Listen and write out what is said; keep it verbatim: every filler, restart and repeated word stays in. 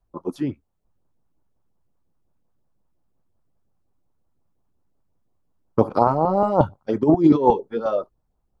너지? 너- 아, 아니, 너무 이거 내가